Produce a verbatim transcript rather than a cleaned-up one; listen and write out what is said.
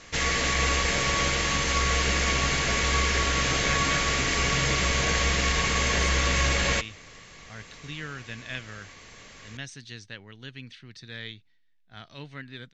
Are clearer than ever. The messages that we're living through today, uh, over that